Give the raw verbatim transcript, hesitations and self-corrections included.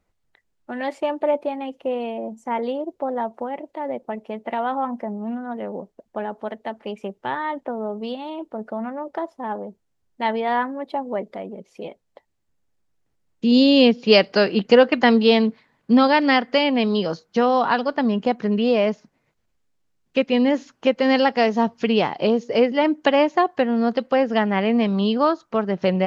Uno siempre tiene que salir por la puerta de cualquier trabajo, aunque a uno no le guste. Por la puerta principal, todo bien, porque uno nunca sabe. La vida da muchas vueltas y es cierto. Sí, es cierto. Y creo que también no ganarte enemigos. Yo algo también que aprendí es que tienes que tener la cabeza fría. Es, es la empresa, pero no te puedes ganar enemigos por defender